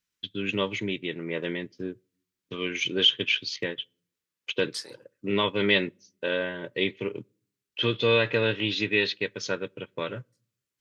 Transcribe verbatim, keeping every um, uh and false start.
dos novos mídia, nomeadamente dos- das redes sociais. Portanto, Sim. novamente, ah, a infra- to- toda aquela rigidez que é passada para fora